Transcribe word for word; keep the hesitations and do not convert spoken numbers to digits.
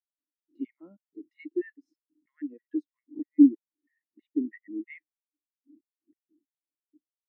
Ja, der Titel des neuen Heftes von Coelho: „Ich bin Benjamin Blüm.“